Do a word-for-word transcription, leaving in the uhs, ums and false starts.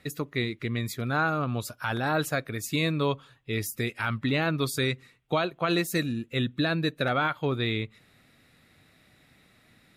esto que, que mencionábamos, al alza, creciendo, este, ampliándose. ¿Cuál, cuál es el, el plan de trabajo de